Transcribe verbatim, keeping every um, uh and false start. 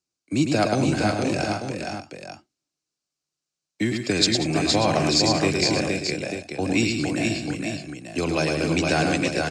Mitä on häpeä? Yhteiskunnan vaarallisin tekele on ihminen, jolla ei ole mitään